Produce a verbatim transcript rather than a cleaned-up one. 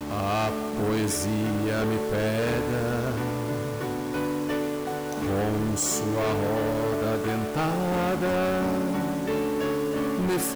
A poesia me pega com sua roda dentada, me